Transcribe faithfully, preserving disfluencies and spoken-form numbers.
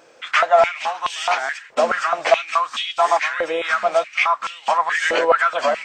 Hold the line. Nobody runs on no seats on the T V. I'm in the top. What if we do? I got the